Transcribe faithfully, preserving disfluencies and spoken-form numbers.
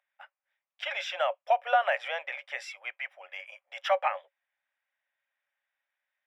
Kilishi na popular Nigerian delicacy wey people dey dey chop am.